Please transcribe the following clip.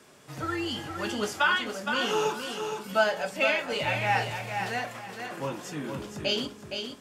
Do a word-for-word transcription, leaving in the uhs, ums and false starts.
three, which was fine with me, but apparently I got, I got one, two, eight, eight.